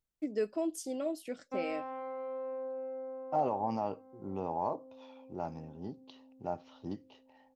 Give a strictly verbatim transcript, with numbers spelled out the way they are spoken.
de continents sur Terre? Alors, on a l'Europe, l'Amérique, l'Afrique,